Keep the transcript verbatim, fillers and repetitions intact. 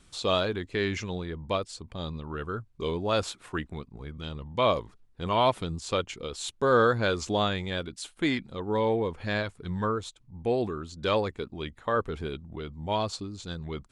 side occasionally abuts upon the river, though less frequently than above, and often such a spur has lying at its feet a row of half-immersed boulders delicately carpeted with mosses and with